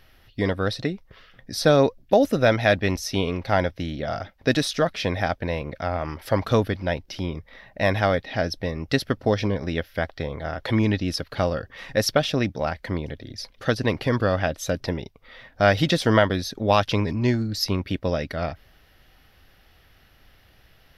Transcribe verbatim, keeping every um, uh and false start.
University. So both of them had been seeing kind of the uh, the destruction happening um, from COVID nineteen and how it has been disproportionately affecting uh, communities of color, especially Black communities. President Kimbrough had said to me, uh, he just remembers watching the news, seeing people like uh,